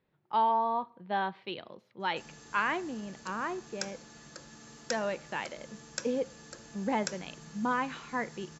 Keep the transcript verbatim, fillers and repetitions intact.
all the feels. Like, I mean, I get so excited. It resonates. My heartbeat